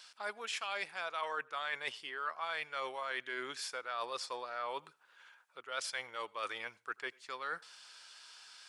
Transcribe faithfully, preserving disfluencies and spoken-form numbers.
"I wish I had our Dinah here, I know I do," said Alice aloud, addressing nobody in particular.